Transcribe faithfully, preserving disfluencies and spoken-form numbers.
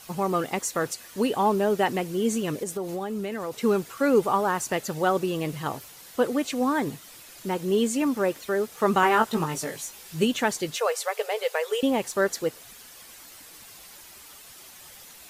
hormone experts, we all know that magnesium is the one mineral to improve all aspects of well-being and health. But which one? Magnesium Breakthrough from Bioptimizers, the trusted choice recommended by leading experts with